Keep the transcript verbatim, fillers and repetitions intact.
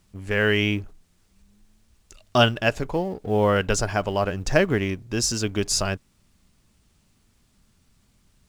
very unethical or doesn't have a lot of integrity, this is a good sign.